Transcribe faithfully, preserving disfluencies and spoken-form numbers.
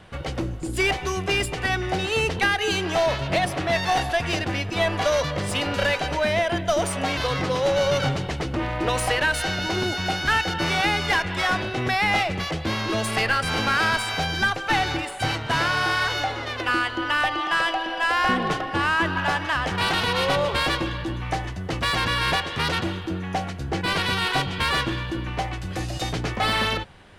Si tuviste mi cariño, es mejor seguir viviendo sin recuerdos ni dolor. No serás tú aquella que amé, no serás más la felicidad. Na, na, na, na, na, na, na, no.